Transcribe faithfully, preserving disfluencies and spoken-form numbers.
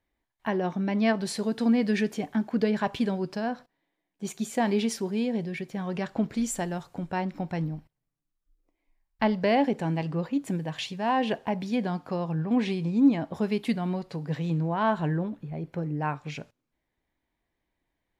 À leur manière de se retourner, de jeter un coup d'œil rapide en hauteur, d'esquisser un léger sourire et de jeter un regard complice à leurs compagnes-compagnons. Albert est un algorithme d'archivage habillé d'un corps longiligne, revêtu d'un manteau gris-noir long et à épaules larges.